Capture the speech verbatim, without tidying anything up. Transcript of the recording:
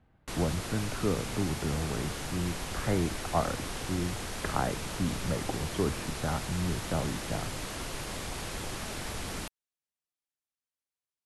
文森特·路德维斯·佩尔斯凯蒂，美国作曲家、音乐教育家。